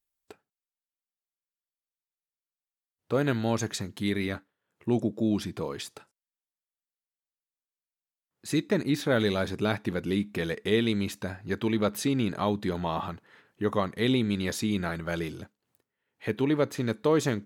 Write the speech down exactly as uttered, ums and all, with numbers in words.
Toinen Mooseksen kirja, luku kuusitoista. Sitten israelilaiset lähtivät liikkeelle Eelimistä ja tulivat Sinin autiomaahan, joka on Elimin ja Siinain välillä. He tulivat sinne toisen